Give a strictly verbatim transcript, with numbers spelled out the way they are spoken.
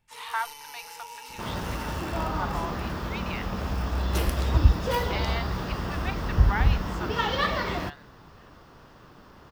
have to make substitutions because we don't have all the ingredients. And if we make the right substitution,